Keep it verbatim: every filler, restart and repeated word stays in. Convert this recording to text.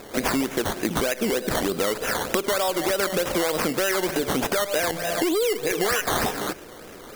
and see if it's exactly like the field does. Put that all together, messed around with some variables, did some stuff, and woo-hoo, it works.